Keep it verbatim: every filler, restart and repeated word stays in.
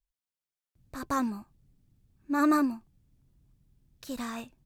パパもママも嫌い。